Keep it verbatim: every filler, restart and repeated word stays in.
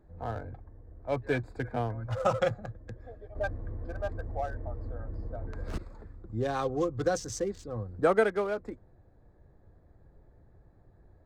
Alright. Updates to come. Get him at the quiet concert on Saturday. Yeah, I would, but that's a safe zone. Y'all gotta go out to